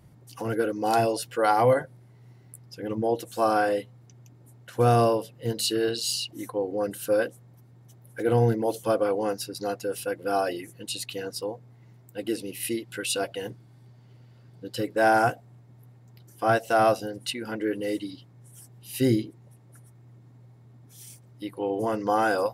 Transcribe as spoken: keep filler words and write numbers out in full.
I want to go to miles per hour. So I'm going to multiply twelve inches equal one foot. I can only multiply by one so as not to affect value. Inches cancel. That gives me feet per second. I'm going to take that, five thousand two hundred eighty feet equal one mile.